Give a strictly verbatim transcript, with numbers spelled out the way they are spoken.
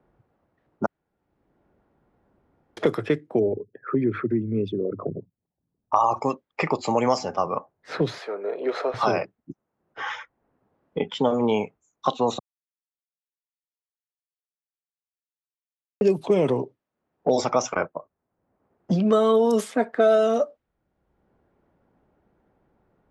なとか結構冬降るイメージがあるかも。ああ、こ結構積もりますね、多分。そうっすよね。良さそう。はい。え、ちなみに、カツオさん。どこやろ。大阪っすか、やっぱ。今大阪